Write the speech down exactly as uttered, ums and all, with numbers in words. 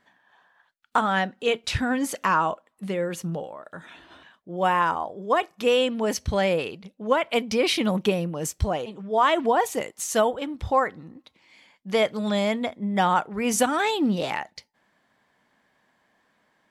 Um, it turns out there's more. Wow. What game was played? What additional game was played? Why was it so important that Lynn not resign yet?